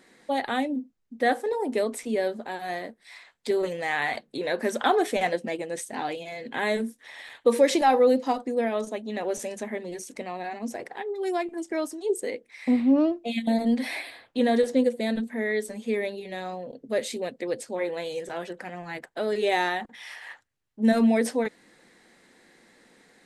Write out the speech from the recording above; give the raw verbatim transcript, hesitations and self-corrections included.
But I'm definitely guilty of uh doing that, you know, because I'm a fan of Megan Thee Stallion. I've before she got really popular, I was like, you know, listening to her music and all that. And I was like, I really like this girl's music. Mm-hmm. And, you know, just being a fan of hers and hearing, you know, what she went through with Tory Lanez, I was just kind of like, oh yeah, no more Tory